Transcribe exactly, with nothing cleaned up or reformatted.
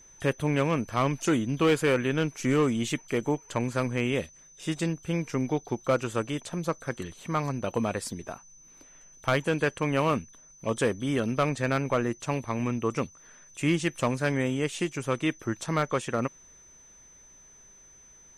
대통령은 다음 주 인도에서 열리는 주요 이십 개국 정상회의에 시진핑 중국 국가주석이 참석하길 희망한다고 말했습니다. 바이든 대통령은 어제 미 연방재난관리청 방문 도중 지 이십 정상회의에 시 주석이 불참할 것이라는